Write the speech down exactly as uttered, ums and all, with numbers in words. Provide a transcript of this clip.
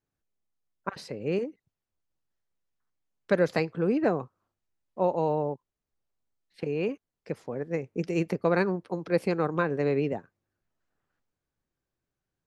¿Ah, sí? ¿Pero está incluido? O o sí, qué fuerte. Y te y te cobran un un precio normal de bebida.